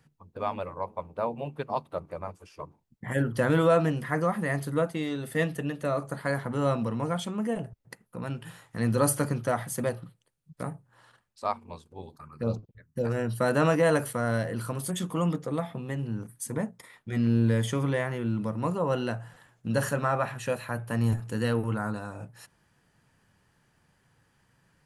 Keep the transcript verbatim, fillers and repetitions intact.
كنت بعمل الرقم ده وممكن اكتر كمان في الشهر. حلو، بتعمله بقى من حاجة واحدة يعني. انت دلوقتي فهمت ان انت اكتر حاجة حاببها البرمجة عشان مجالك كمان، يعني دراستك انت حاسبات، صح؟ صح مظبوط، انا ده. طب تمام، فده مجالك. فال خمستاشر كلهم بتطلعهم من الحسابات، من الشغل يعني البرمجة، ولا مدخل معاه بقى شوية حاجات تانية، تداول على